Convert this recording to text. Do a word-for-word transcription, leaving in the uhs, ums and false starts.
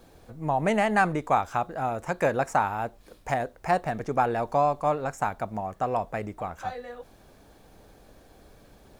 หมอไม่แนะนำดีกว่าครับถ้าเกิดรักษาแพทย์แพทย์แผนปัจจุบันแล้วก็ก็รักษากับหมอตลอดไปดีกว่าครับ